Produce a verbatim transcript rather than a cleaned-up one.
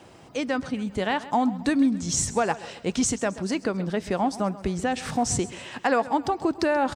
et d'un prix littéraire en deux mille dix, voilà, et qui s'est imposé comme une référence dans le paysage français. Alors, en tant qu'auteur